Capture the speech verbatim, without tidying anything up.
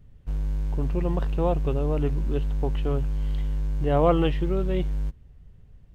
کنټرول مخکې ورکړو دا ولې بیرته پاک شوی د اول نه شروع دی